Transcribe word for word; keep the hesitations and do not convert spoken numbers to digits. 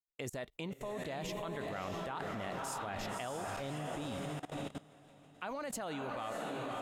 is at info-underground dot net slash L N B. I want to tell you about